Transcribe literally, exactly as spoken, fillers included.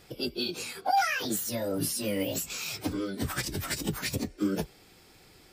Why so serious?